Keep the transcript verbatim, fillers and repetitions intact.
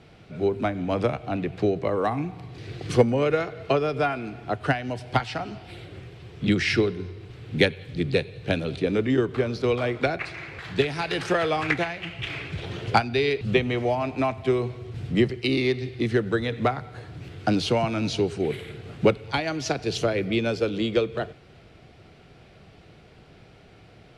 Both my mother and the Pope are wrong. For murder, other than a crime of passion, you should get the death penalty. You know the Europeans don't like that. They had it for a long time, and they, they may want not to give aid if you bring it back, and so on and so forth. But I am satisfied, being as a legal practitioner,